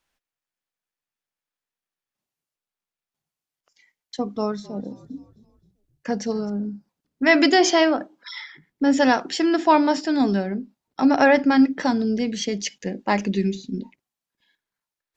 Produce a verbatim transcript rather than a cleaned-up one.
Çok doğru söylüyorsun. Katılıyorum. Ve bir de şey var. Mesela şimdi formasyon alıyorum. Ama öğretmenlik kanunu diye bir şey çıktı. Belki duymuşsundur.